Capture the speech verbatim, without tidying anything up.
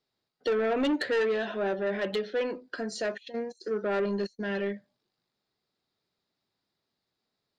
The Roman Curia, however, had different conceptions regarding this matter.